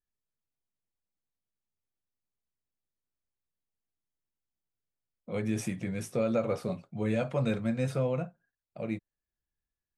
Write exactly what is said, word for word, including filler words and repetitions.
Oye, sí, tienes toda la razón. Voy a ponerme en eso ahora. Ahorita.